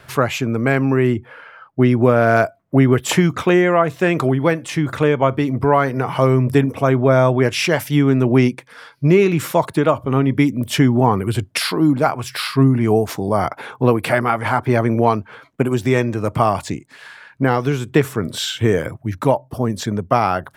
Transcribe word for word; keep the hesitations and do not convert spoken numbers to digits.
fresh in the memory. We were we were too clear, I think, or we went too clear by beating Brighton at home, didn't play well. We had Sheffield in the week, nearly fucked it up and only beat them two one. It was a true, that was truly awful, that. Although we came out happy having won, but it was the end of the party. Now, there's a difference here. We've got points in the bag.